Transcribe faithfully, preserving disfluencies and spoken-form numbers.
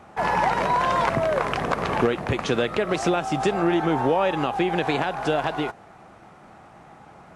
Great picture there. Gebre Selassie didn't really move wide enough, even if he had uh, had the...